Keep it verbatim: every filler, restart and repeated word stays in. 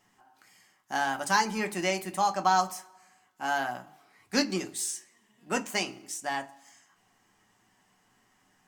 Uh, but I'm here today to talk about uh, good news, good things that